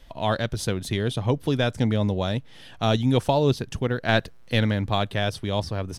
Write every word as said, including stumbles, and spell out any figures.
our episodes here, so hopefully that's going to be on the way. Uh, you can go follow us at Twitter at Animan Podcast. We also have this